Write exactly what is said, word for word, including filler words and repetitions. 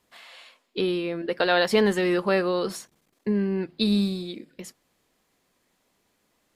eh, de colaboraciones de videojuegos. Mm, y es